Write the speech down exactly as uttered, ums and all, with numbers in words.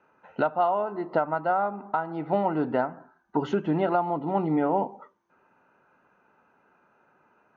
La parole est à Madame Anne-Yvonne Le Dain pour soutenir l'amendement numéro